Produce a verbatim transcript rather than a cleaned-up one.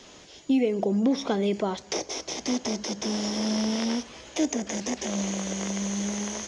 Y ven con busca de paz.